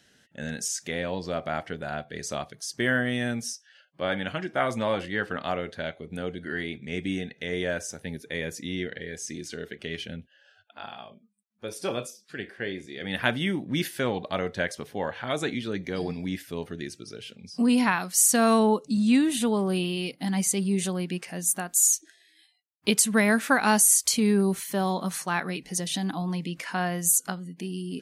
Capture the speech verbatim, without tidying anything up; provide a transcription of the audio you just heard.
And then it scales up after that based off experience. But I mean, one hundred thousand dollars a year for an auto tech with no degree, maybe an A S, I think it's A S E or A S C certification. Um, but still, that's pretty crazy. I mean, have you, we filled auto techs before. How does that usually go when we fill for these positions? We have. So usually, and I say usually because that's, it's rare for us to fill a flat rate position only because of the